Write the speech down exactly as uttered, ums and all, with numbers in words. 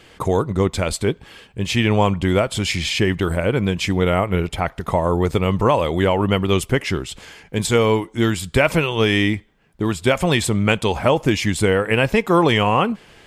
court and go test it. And she didn't want him to do that, so she shaved her head, and then she went out and attacked a car with an umbrella. We all remember those pictures. And so there's definitely there was definitely some mental health issues there. And I think early on,